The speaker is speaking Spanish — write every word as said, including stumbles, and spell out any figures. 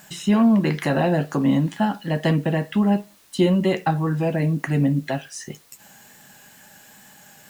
La fisión del cadáver comienza, la temperatura tiende a volver a incrementarse.